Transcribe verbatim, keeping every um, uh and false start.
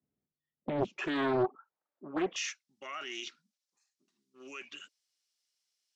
as to which body would